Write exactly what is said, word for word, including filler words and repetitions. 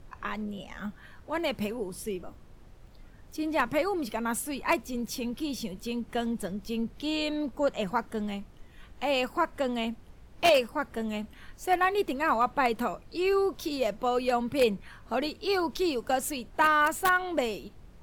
阿娘，阮的皮肤有水无？真正皮肤毋是干那水，爱真清气，像真光泽、真紧骨，会发光的，会发光的，会发光的。所以咱一定要互我拜托有气的保养品，互你有气又个水，打赏袂